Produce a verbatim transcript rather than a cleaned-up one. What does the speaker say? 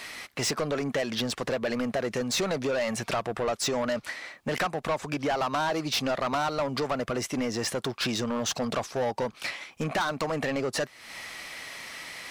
che secondo l'intelligence potrebbe alimentare tensione e violenze tra la popolazione. Nel campo profughi di Al-Amari, vicino a Ramallah, un giovane palestinese è stato ucciso in uno scontro a fuoco. Intanto, mentre i negoziati